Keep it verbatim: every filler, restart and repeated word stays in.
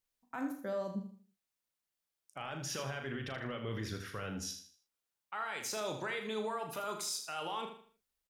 I'm thrilled. I'm so happy to be talking about movies with friends. All right, so Brave New World, folks. Uh, long